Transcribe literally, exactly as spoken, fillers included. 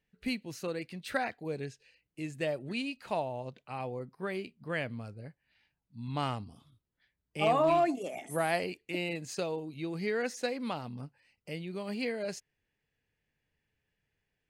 people so they can track with us is that we called our great grandmother Mama. And oh, we, yes. Right. And so you'll hear us say Mama, and you're going to hear us